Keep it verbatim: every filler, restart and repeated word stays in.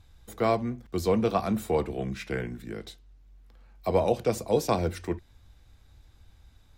Aufgaben besondere Anforderungen stellen wird. Aber auch das außerhalb Stuttgart